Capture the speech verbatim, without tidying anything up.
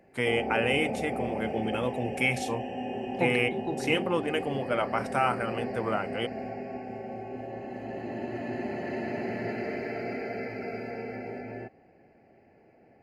que a leche, como que combinado con queso, Ok, que ok. siempre lo tiene como que la pasta realmente blanca.